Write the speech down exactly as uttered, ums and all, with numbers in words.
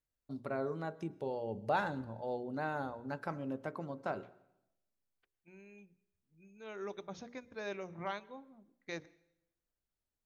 comprar una tipo van o una, una camioneta como tal. Mm, no, lo que pasa es que entre los rangos que